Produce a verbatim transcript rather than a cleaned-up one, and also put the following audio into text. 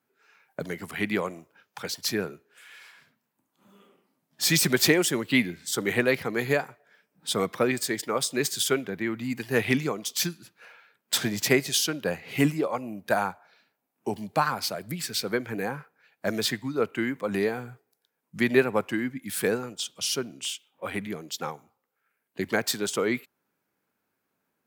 At man kan få Helligånden præsenteret. Sidst i Matthæus evangeliet, som jeg heller ikke har med her, som er prædiketeksten også næste søndag, det er jo lige den her Helligåndens tid. Trinitatis søndag, Helligånden, der åbenbarer sig, viser sig, hvem han er. At man skal gå ud og døbe og lære ved netop at døbe i faderens og søndens og Helligåndens navn. Læg mærke til, der står ikke